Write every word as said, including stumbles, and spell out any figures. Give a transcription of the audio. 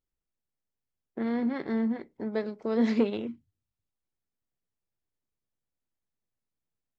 हम्म हम्म बिल्कुल नहीं।